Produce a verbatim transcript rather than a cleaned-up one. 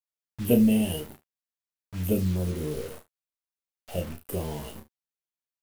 The man, the murderer, had gone.